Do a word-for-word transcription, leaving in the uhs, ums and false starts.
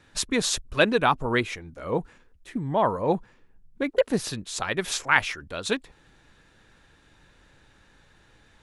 This be a splendid operation, though. Tomorrow, magnificent sight of Slasher, does it?